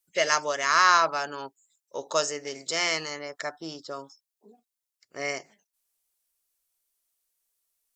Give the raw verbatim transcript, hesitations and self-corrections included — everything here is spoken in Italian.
che lavoravano o cose del genere, capito? Eh,